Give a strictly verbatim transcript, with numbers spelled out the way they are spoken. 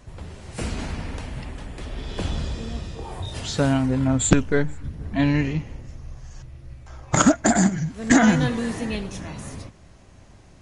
So I don't get no super energy. The nine are losing interest.